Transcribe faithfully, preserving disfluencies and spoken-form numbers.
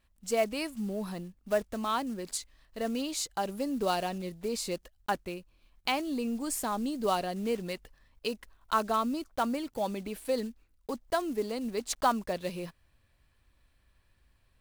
ਜੈਦੇਵ ਮੋਹਨ ਵਰਤਮਾਨ ਵਿੱਚ ਰਮੇਸ਼ ਅਰਵਿੰਦ ਦੁਆਰਾ ਨਿਰਦੇਸ਼ਿਤ ਅਤੇ ਐੱਨ ਲਿੰਗੁਸਾਮੀ ਦੁਆਰਾ ਨਿਰਮਿਤ ਇੱਕ ਆਗਾਮੀ ਤਮਿਲ ਕਾਮੇਡੀ ਫ਼ਿਲਮ ਉੱਤਮ ਵਿਲੇਨ ਵਿੱਚ ਕੰਮ ਕਰ ਰਹੇ ਹਨ।